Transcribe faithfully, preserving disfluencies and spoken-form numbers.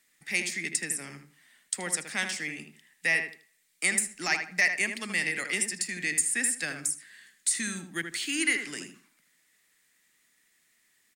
patriotism towards a country that in, like that implemented or instituted systems to repeatedly